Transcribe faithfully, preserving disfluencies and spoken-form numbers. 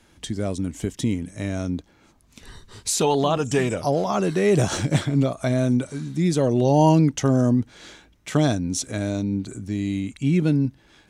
two thousand fifteen. And so a lot of data. A lot of data. And, and these are long-term trends. And the even